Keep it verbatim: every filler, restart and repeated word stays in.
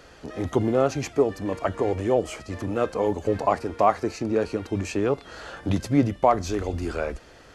In combinatie gespeeld met accordeons, die toen net ook rond achtentachtig zijn die echt geïntroduceerd. En die twee die pakten zich al direct.